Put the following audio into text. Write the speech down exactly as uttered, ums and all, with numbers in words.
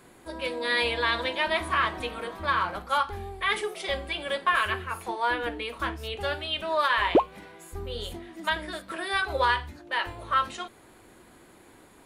รู้สึกยังไงล้างเมคอัพได้สะอาดจริงหรือเปล่าแล้วก็หน้าชุ่มชื้นจริงหรือเปล่านะคะเพราะว่าวันนี้ขวัญมีเจ้านี่ด้วยนี่มันคือเครื่องวัดแบบความชุ่ม